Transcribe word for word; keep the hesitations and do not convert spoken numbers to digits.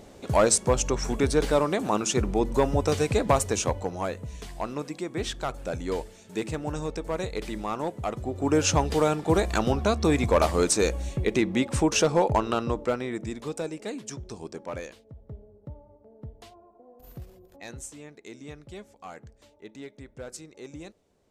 অস্পষ্ট ফুটেজের কারণে মানুষের বোধগম্যতা থেকে বাঁচতে সক্ষম হয়। অন্যদিকে বেশ কাকতালীয়, দেখে মনে হতে পারে এটি মানব আর কুকুরের সংকরায়ন করে এমনটা তৈরি করা হয়েছে। এটি বিগফুট সহ অন্যান্য প্রাণীর দীর্ঘ তালিকায় যুক্ত হতে পারে। অ্যানসিয়েন্ট এলিয়েন কেভ আর্ট, এটি একটি প্রাচীন এলিয়েন